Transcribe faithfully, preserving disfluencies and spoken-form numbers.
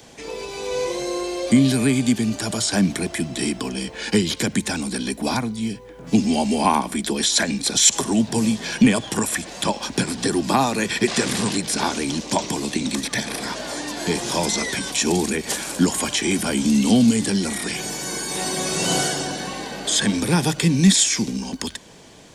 Il re diventava sempre più debole e il capitano delle guardie, un uomo avido e senza scrupoli, ne approfittò per derubare e terrorizzare il popolo d'Inghilterra. E cosa peggiore, lo faceva in nome del re. Sembrava che nessuno potesse